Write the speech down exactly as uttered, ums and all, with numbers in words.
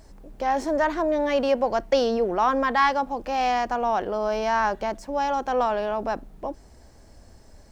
แกฉันจะทำยังไงดีปกติอยู่รอดมาได้ก็เพราะแกตลอดเลยอ่ะแกช่วยเราตลอดเลยเราแบบ